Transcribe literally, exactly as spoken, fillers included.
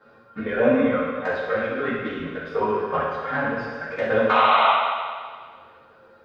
Millennium has regularly been observed by its planets together.